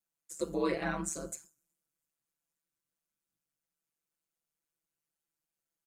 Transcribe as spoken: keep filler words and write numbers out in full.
the boy answered.